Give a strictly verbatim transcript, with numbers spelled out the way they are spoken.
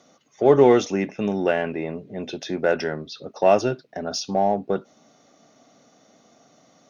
Four doors lead from the landing into two bedrooms, a closet, and a small but